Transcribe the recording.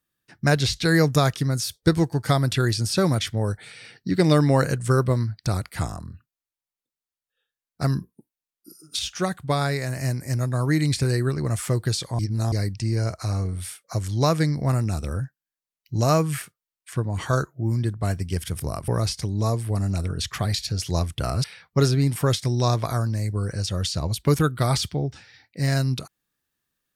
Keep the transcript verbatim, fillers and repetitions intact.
magisterial documents, biblical commentaries, and so much more. You can learn more at verbum dot com. I'm struck by, and, and, and in our readings today, really want to focus on the idea of, of loving one another, love from a heart wounded by the gift of love. For us to love one another as Christ has loved us. What does it mean for us to love our neighbor as ourselves? Both are gospel and